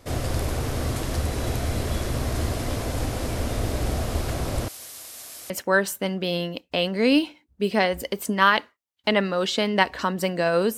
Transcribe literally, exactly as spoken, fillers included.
It's worse than being angry because it's not an emotion that comes and goes.